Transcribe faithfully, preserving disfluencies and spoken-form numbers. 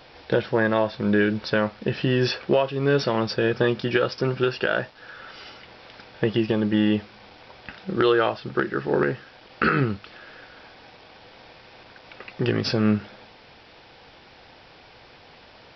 definitely an awesome dude. So if he's watching this, I want to say thank you, Justin, for this guy. I think he's going to be a really awesome breeder for me. Give me some